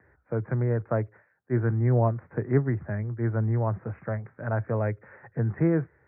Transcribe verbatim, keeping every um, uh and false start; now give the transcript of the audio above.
So to me, it's like there's a nuance to everything. There's a nuance to strength. And I feel like in Tears,